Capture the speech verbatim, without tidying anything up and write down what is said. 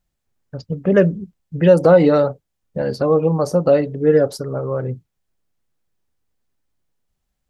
Aslında böyle biraz daha ya yani savaş olmasa daha iyi böyle yapsınlar bari.